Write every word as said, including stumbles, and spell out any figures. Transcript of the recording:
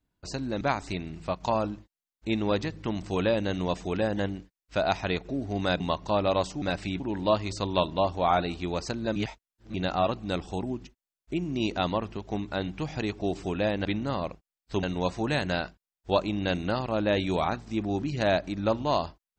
وسلم بعث فقال: إن وجدتم فلانا وفلانا فأحرقوهما. ثم قال رسول ما في الله صلى الله عليه وسلم: إن أردنا الخروج إني أمرتكم أن تحرقوا فلانا بالنار ثم وفلانا، وإن النار لا يعذب بها إلا الله،